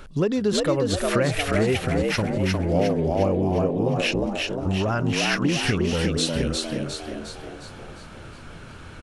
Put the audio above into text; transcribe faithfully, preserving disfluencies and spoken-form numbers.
Liddy discovered the fresh ray from the trunk's wall while we were at lunch and ran shrieking downstairs.